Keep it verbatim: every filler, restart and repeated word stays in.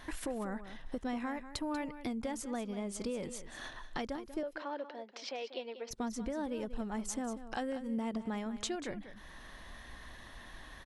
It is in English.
For, with my heart torn and desolated as it is, I don't feel called upon to take any responsibility upon myself other than that of my own children.